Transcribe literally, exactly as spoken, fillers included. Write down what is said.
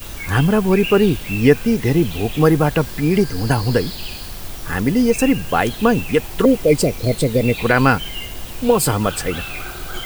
हाम्रा वरिपरि यति धेरै भोकमरीबाट पीडित हुँदा हुँदै हामीले यसरी बाइकमा यत्रो पैसा खर्च गर्ने कुरामा म सहमत छैन।